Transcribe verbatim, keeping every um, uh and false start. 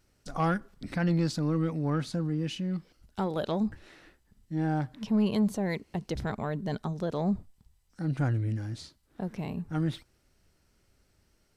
Art kind of gets a little bit worse every issue. A little? Yeah. Can we insert a different word than a little? I'm trying to be nice. Okay. I'm res-